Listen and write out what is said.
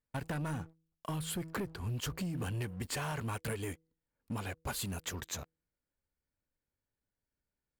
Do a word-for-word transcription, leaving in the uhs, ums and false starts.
वार्तामा अस्वीकृत हुन्छु कि भन्ने विचार मात्रैले मलाई पसिना छुट्छ।